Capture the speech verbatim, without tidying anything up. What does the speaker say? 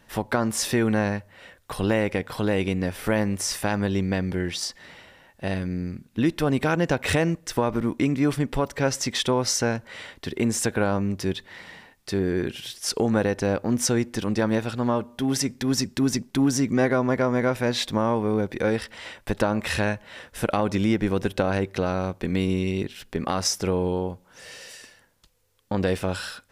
von ganz vielen Kollegen, Kolleginnen, Friends, Family Members, ähm, Leute, die ich gar nicht kennt, die aber irgendwie auf meinen Podcast sind gestossen, durch Instagram, durch, durch das Umreden und so weiter. Und ich habe mich einfach nochmal tausend, tausend, tausend, tausend, mega, mega, mega fest mal weil ich bei euch bedanken für all die Liebe, die ihr da habt gelassen, bei mir, beim Astro und einfach